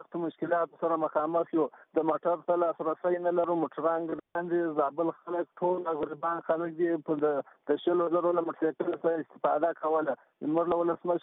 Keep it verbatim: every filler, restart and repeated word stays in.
مشکلات سره مخامخ یو د موټر په لاسرسی نه لرو موټران ګران دي زابل خلک ټول غریبان خلک دي په د شلو زرو له موټرسایکل څخه استفاده کوله نور له ولسمشر